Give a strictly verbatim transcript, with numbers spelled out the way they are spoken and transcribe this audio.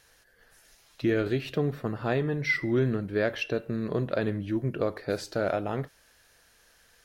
Die Errichtung von Heimen, Schulen und Werkstätten und einem Jugendorchester erlangte